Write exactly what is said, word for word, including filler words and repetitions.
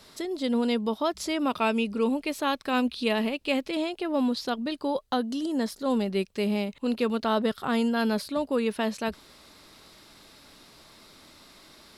जिन जिन्होंने बहुत से मकामी ग्रोहों के साथ काम किया है कहते हैं कि वो मुस्तकबिल को अगली नस्लों में देखते हैं। उनके मुताबिक आइंदा नस्लों को ये फैसला